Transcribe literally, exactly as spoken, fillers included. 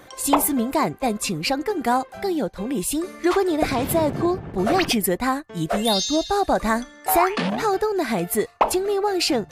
心思敏感但情商更高，更有同理心。如果你的孩子爱哭，不要指责他，一定要多抱抱他。三、好动的孩子精力旺盛，